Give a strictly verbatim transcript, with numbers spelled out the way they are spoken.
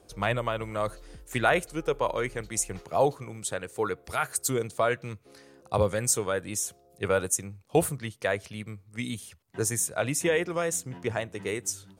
meiner Meinung nach. Vielleicht wird er bei euch ein bisschen brauchen, um seine volle Pracht zu entfalten, aber wenn es soweit ist, ihr werdet ihn hoffentlich gleich lieben wie ich. Das ist Alicia Edelweiss mit Behind the Gates